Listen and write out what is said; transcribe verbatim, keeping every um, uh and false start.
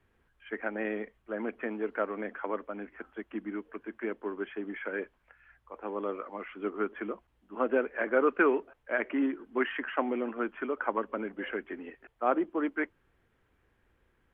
সেখানে ক্লাইমেট চেঞ্জের কারণে খাবার পানির ক্ষেত্রে কি বিরূপ প্রতিক্রিয়া পড়বে সেই বিষয়ে কথা বলার আমার সুযোগ হয়েছিল। দু হাজার এগারোতেও একই বৈশ্বিক সম্মেলন হয়েছিল খাবার পানির বিষয়টি নিয়ে। তারই পরিপ্রেক্ষিতে